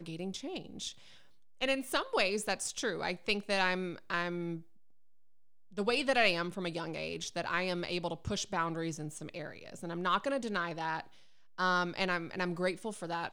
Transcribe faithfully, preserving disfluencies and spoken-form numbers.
navigating change. And in some ways that's true. I think that I'm, I'm the way that I am from a young age, that I am able to push boundaries in some areas, and I'm not going to deny that. Um, and I'm, and I'm grateful for that.